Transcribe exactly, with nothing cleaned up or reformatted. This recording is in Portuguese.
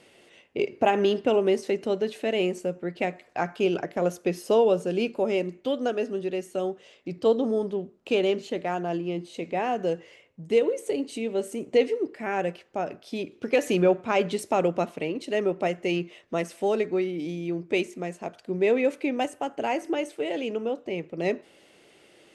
E pra mim, pelo menos, fez toda a diferença, porque a aquele aquelas pessoas ali correndo tudo na mesma direção e todo mundo querendo chegar na linha de chegada, deu um incentivo, assim. Teve um cara que, pa- que porque assim, meu pai disparou pra frente, né? Meu pai tem mais fôlego e, e um pace mais rápido que o meu, e eu fiquei mais pra trás, mas fui ali no meu tempo, né?